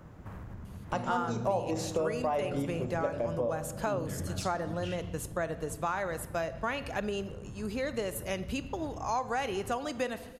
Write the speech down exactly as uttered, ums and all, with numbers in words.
I can't um, eat all this extreme things being done on the West Coast to try to limit the spread of this virus. But Frank, I mean, you hear this, and people already, it's only been a